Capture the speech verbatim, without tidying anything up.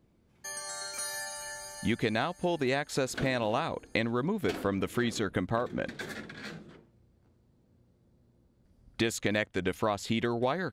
You can now pull the access panel out and remove it from the freezer compartment. Disconnect the defrost heater wire